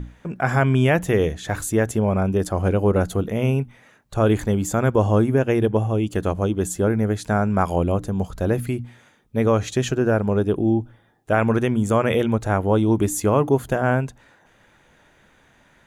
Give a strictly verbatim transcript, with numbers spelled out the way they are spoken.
اهمیت شخصیتی مانند طاهر قرةالعین، تاریخ نویسان بهایی و غیر بهایی کتاب‌های بسیاری نوشتند، مقالات مختلفی نگاشته شده در مورد او، در مورد میزان علم و تقوای او بسیار گفته‌اند.